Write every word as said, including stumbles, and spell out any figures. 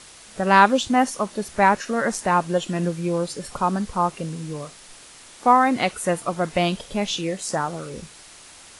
The lavishness of this bachelor establishment of yours is common talk in New York, far in excess of a bank cashier's salary.